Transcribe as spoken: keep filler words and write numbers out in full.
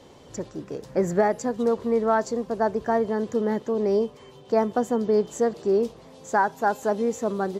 की गई। इस बैठक में उप निर्वाचन पदाधिकारी रंतु महतो ने कैंपस अम्बेडकर के साथ साथ सभी संबंधित